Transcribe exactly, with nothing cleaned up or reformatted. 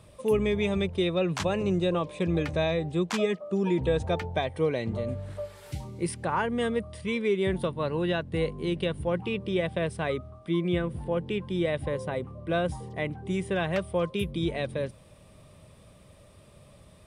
Four में भी हमें केवल वन इंजन ऑप्शन मिलता है जो कि है टू लीटर्स का पेट्रोल इंजन। इस कार में हमें थ्री वेरिएंट्स ऑफर हो जाते हैं। एक है forty T F S I premium, forty T F S I plus and तीसरा है फोर्टी टी एफ एस।